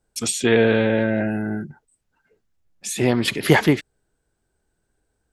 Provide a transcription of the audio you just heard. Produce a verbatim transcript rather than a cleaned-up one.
بس آه، بس هي مش ك- في في